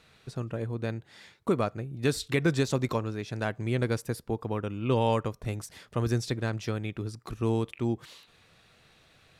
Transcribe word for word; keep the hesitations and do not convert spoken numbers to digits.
सुन रहे हो then कोई बात नहीं, just get the gist of the conversation that me and Agastya spoke about a lot of things from his Instagram journey to his growth to